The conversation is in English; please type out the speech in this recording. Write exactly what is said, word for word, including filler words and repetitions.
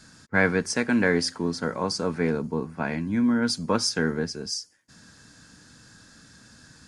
Private secondary schools are also available via numerous bus services.